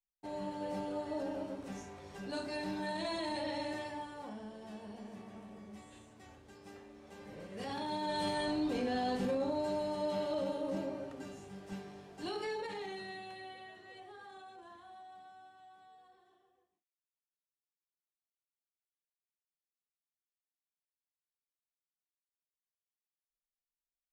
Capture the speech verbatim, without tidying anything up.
Look at my eyes, eran milagros. Lo que me dejaba.